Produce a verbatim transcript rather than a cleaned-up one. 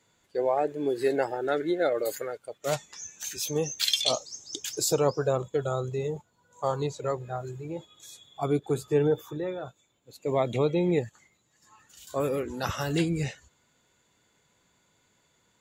के बाद मुझे नहाना भी है और अपना कपड़ा इसमें सरफ डाल के डाल दिए, पानी सरफ डाल दिए। अभी कुछ देर में फूलेगा, उसके बाद धो देंगे और नहा लेंगे।